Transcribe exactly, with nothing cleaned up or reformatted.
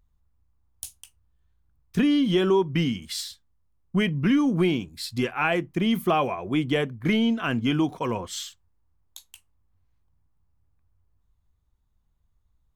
Three yellow bees with blue wings dey hide three flower wey get green and yellow colors.